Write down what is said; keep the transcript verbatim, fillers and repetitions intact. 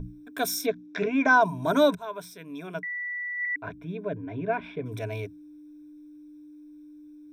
कस्य क्रीडा मनोभावस्य न्यूनता अतीव नैराश्यं जनयति।